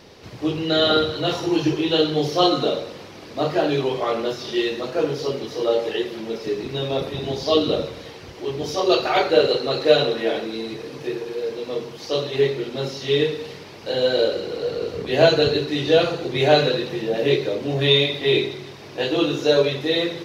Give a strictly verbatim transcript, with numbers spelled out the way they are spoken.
كنا نخرج إلى المصلى، ما كانوا يروحوا على المسجد، ما كانوا يصلوا صلاة العيد في المسجد، إنما في المصلى. والمصلى تعدى مكانه، يعني أنت لما بتصلي هيك بالمسجد بهذا الاتجاه وبهذا الاتجاه، هيك مو هيك هيك، هدول الزاويتين